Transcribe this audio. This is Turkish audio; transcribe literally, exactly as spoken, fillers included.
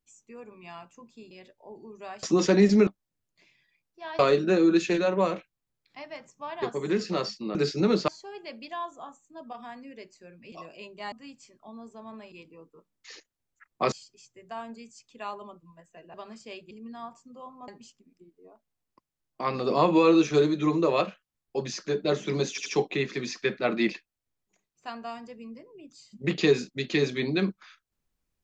İstiyorum ya. Çok iyi yer. O uğraş. Aslında sen İzmir Ya sahilde öyle şeyler var. evet var Yapabilirsin aslında. aslında. Desin değil mi? Şöyle biraz aslında bahane üretiyorum. Geliyor. Engelli için ona zaman ayı geliyordu. As- İş- İşte daha önce hiç kiralamadım mesela. Bana şey elimin altında olmamış gibi geliyor. Anladım. Ama bu arada şöyle bir durum da var. O bisikletler sürmesi çok, çok keyifli bisikletler değil. Sen daha önce bindin mi hiç? Bir kez bir kez bindim.